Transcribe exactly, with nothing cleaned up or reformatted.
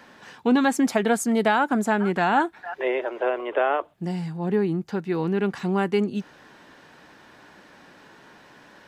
오늘 말씀 잘 들었습니다. 감사합니다. 네, 감사합니다. 네, 월요 인터뷰 오늘은 강화된 이